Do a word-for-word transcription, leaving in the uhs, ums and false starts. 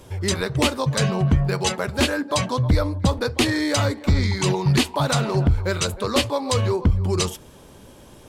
Y recuerdo que no debo perder el poco tiempo de ti. Ay, que un dispáralo, el resto lo pongo yo. Puros